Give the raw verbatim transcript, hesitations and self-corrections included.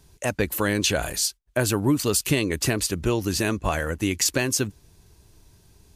Epic franchise. As a ruthless king attempts to build his empire at the expense of